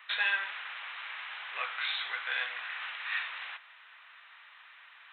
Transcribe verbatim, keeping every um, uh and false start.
Looks within